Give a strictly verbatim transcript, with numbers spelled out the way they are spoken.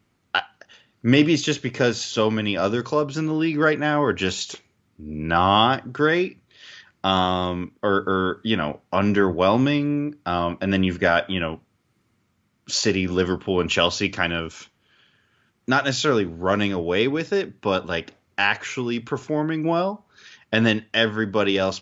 I, maybe it's just because so many other clubs in the league right now are just not great, um, or, or you know, underwhelming. Um, and then you've got, you know, City, Liverpool, and Chelsea kind of not necessarily running away with it, but like actually performing well. And then everybody else